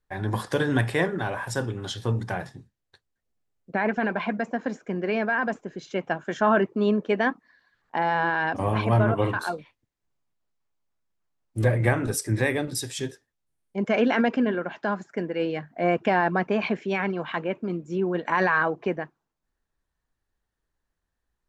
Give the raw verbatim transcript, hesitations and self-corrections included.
يعني بختار المكان على حسب النشاطات بتاعتي. انت عارف انا بحب اسافر اسكندريه بقى، بس في الشتاء في شهر اتنين كده. أه اه، بحب وانا اروحها برضه. قوي. ده جامده اسكندريه، جامده صيف شتاء. انت ايه الاماكن اللي رحتها في اسكندريه، أه كمتاحف يعني وحاجات من دي والقلعه وكده؟